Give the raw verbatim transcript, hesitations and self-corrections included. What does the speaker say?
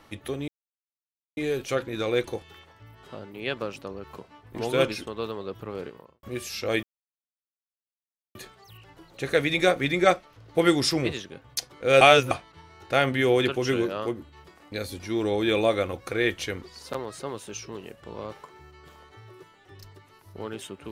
I to nije čak ni daleko. Pa nije baš daleko. Mogli bismo da odemo da proverimo. Misliš, ajde. Čekaj, vidim ga, vidim ga. Pobjegu u šumu. Vidiš ga? A, da. Tajem bio ovdje, pobjegu. Ja se Đuro ovdje lagano krećem. Samo, samo se šunje, polako. Oni su tu.